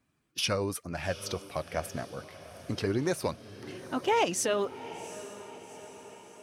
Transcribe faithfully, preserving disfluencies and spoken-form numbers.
shows on the Head Stuff Podcast Network, including this one. Okay, so